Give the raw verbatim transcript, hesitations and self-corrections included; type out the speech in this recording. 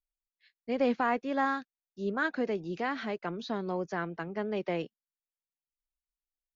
你哋快啲啦!姨媽佢哋而家喺錦上路站等緊你哋